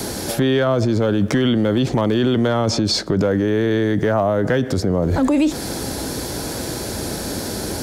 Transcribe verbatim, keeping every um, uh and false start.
ja siis oli külm ja vihmane ilm ja siis kuidagi keha käitus niimoodi.